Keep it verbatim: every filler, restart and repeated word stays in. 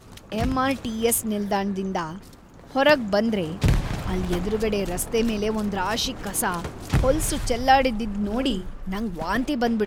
M R T S ನಿಲ್ದಾಣದಿಂದ ಹೊರಗ್ ಬಂದ್ರೆ ಅಲ್ಲ್ ಎದುರುಗಡೆ ರಸ್ತೆ ಮೇಲೆ ಒಂದ್ರಾಶಿ ಕಸ, ಹೊಲ್ಸು ಚೆಲ್ಲಾಡಿದ್ದಿದ್ ನೋಡಿ ನಂಗ್ ವಾಂತಿ ಬಂದ್ಬಿಡ್ತು.